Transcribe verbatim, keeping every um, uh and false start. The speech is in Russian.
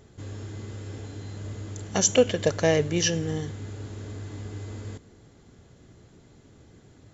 а что ты такая обиженная